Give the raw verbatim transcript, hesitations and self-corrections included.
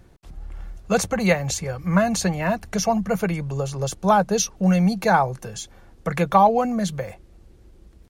L'experiència m'ha ensenyat que són preferibles les plates una mica altes, perquè couen més bé.